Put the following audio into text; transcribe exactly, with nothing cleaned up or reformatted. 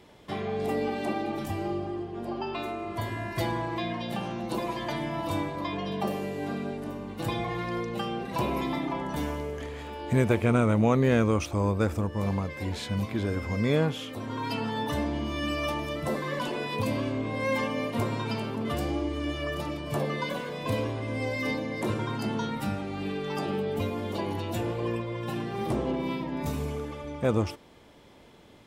Είναι τα κενά δαιμόνια εδώ στο δεύτερο πρόγραμμα της Ενικής Ραδιοφωνίας. Εδώ στο